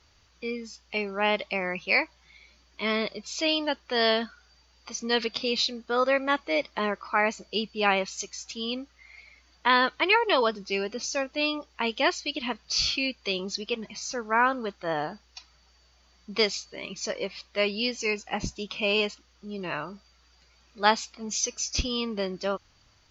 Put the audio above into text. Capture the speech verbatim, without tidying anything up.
is a red error here, and it's saying that the this notification builder method uh, requires an A P I of sixteen. Um, I never know what to do with this sort of thing. I guess we could have two things. We can surround with the this thing. So if the user's S D K is, you know, less than sixteen, then don't